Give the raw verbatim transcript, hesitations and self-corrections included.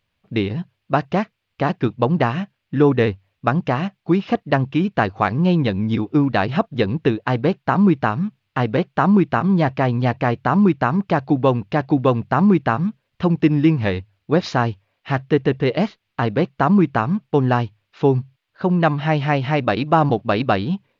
đĩa, bát cát, cá cược bóng đá, lô đề, bắn cá. Quý khách đăng ký tài khoản ngay nhận nhiều ưu đãi hấp dẫn từ iBet tám mươi tám, iBet tám mươi tám Nha Cai Nha Cai tám mươi tám Kakubon Kakubon tám mươi tám. Thông tin liên hệ, website, h t t p s iBet tám mươi tám online, phone không năm hai hai hai bảy ba một bảy bảy,